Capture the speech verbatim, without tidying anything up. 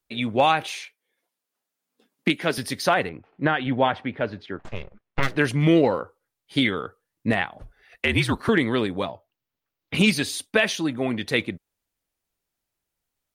you watch because it's exciting, not you watch because it's your team. There's more here now, and he's recruiting really well. He's especially going to take it